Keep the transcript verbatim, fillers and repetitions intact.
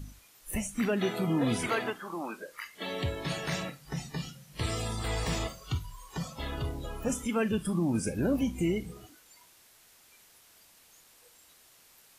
Festival de Toulouse. Festival de Toulouse. Festival de Toulouse, l'invité